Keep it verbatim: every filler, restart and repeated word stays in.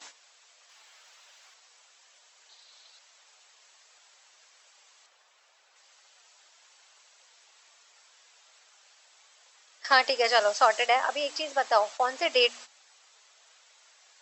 हाँ ठीक है, चलो सॉर्टेड है। अभी एक चीज़ बताओ, कौन से डेट